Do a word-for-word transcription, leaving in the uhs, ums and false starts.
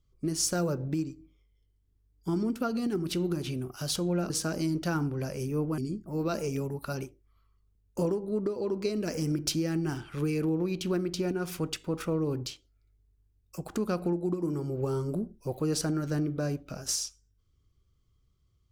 n'essaawa bbiri. Omuntu agenda mu kibuga kino asobola okukozesa entambula ey'obwani oba ey'olukale. Oluguudo olugenda e Mityana lwero oluyitibwa Mityana Fort Portal Road. Okutuuka ku luguudo luno mu bwangu okozesa Northern Bypass.